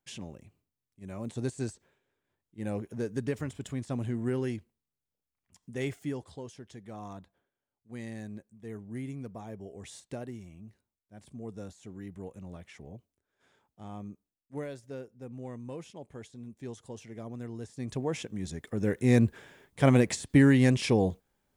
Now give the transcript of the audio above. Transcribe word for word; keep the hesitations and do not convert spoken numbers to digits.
emotionally, you know? And so this is, you know, the, the difference between someone who really, they feel closer to God when they're reading the Bible or studying. That's more the cerebral intellectual. Um, whereas the the more emotional person feels closer to God when they're listening to worship music or they're in kind of an experiential